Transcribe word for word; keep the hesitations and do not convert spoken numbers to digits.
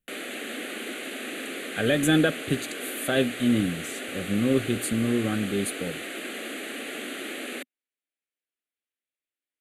Alexander pitched five innings of no-hit, no-run baseball.